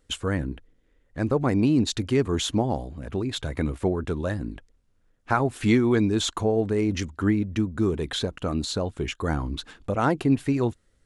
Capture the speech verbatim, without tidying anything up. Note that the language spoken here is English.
friend, and though my means to give are small, at least I can afford to lend. How few in this cold age of greed do good except on selfish grounds, but I can feel